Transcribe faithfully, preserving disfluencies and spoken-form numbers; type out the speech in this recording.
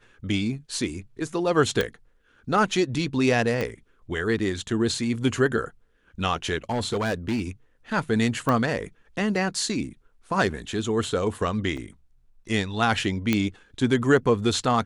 B, C is the lever stick. Notch it deeply at A, where it is to receive the trigger. Notch it also at B, half an inch from A, and at C, five inches or so from B. In lashing B to the grip of the stock